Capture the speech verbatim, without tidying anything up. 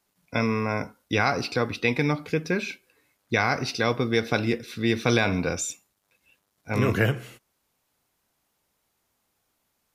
Ähm, ja, ich glaube, ich denke noch kritisch. Ja, ich glaube, wir, verli- wir verlernen das. Ähm, okay.